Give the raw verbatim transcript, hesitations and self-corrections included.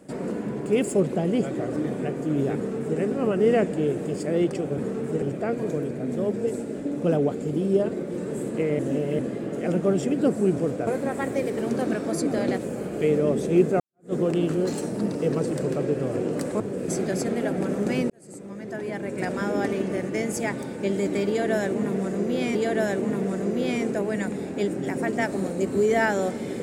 que fortalezca la actividad, de la misma manera que, que se ha hecho con el tango, con el candombe, con la huasquería. Eh, el reconocimiento es muy importante. Por otra parte, le pregunto a propósito de la... Pero seguir trabajando con ellos es más importante todavía. Por la situación de los monumentos, en su momento había reclamado a la Intendencia el deterioro de algunos monumentos, deterioro de algunos monumentos, bueno, el, la falta como de cuidado.